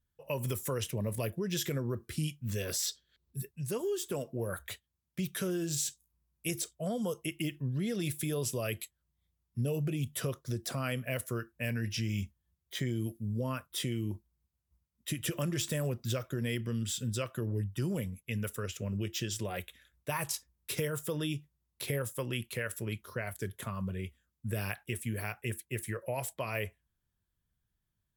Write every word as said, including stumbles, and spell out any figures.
of the first one of like, we're just going to repeat this. Th- those don't work because it's almost, it, it really feels like nobody took the time, effort, energy to want to, to, to understand what Zucker and Abrams and Zucker were doing in the first one, which is like, that's carefully, carefully, carefully crafted comedy that if you have, if, if you're off by